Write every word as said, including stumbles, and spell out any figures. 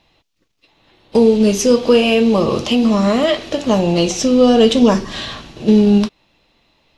Ừ, ngày xưa quê em ở Thanh Hóa, tức là ngày xưa nói chung là ừm,